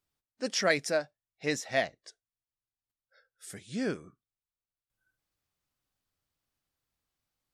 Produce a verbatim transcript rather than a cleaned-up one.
the traitor his head. For you,